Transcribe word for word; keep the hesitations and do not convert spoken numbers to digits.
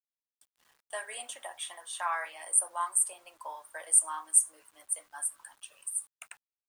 The reintroduction of Sharia is a long-standing goal for Islamist movements in Muslim countries.